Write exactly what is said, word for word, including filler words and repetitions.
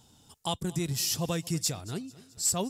আপনাদের সবাইকে জানাই সাউথ